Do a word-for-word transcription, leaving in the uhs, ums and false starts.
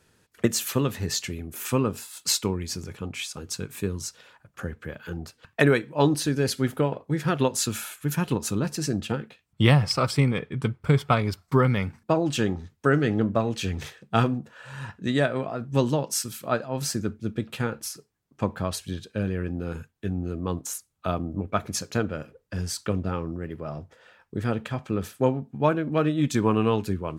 it's full of history and full of stories of the countryside, so it feels appropriate. And anyway, on to this. We've got we've had lots of we've had lots of letters in, Jack. Yes, I've seen it. The postbag is brimming, bulging, brimming, and bulging. Um, yeah, well, lots of obviously the the Big Cat podcast we did earlier in the in the month, um, well, back in September, has gone down really well. We've had a couple of well, why don't why don't you do one and I'll do one?